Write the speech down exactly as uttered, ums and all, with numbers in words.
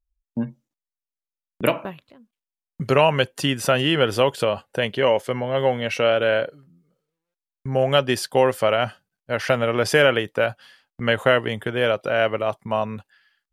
Mm. Bra. Verkligen. Bra med tidsangivelse också, tänker jag. För många gånger så är det många discgolfare, jag generaliserar lite, mig själv inkluderat, är väl att man